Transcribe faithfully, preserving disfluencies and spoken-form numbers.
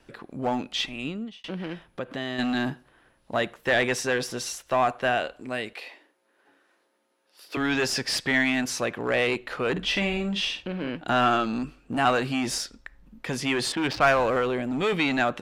like, won't change. Mm-hmm. But then, like, there, I guess there's this thought that, like, through this experience, like, Ray could change. Mm-hmm. Um, now that he's, because he was suicidal earlier in the movie, and now